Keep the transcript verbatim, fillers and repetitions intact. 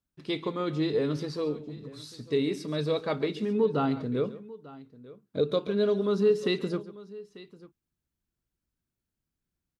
Porque, como eu disse, eu não sei se eu citei isso, mas eu acabei de me mudar, entendeu? Eu tô aprendendo algumas receitas. Eu...